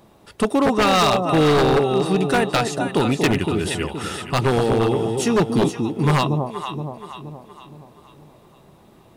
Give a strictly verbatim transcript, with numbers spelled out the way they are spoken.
ところが、こう、振り返った足元を見てみるとですよ、あの、中国、まあ、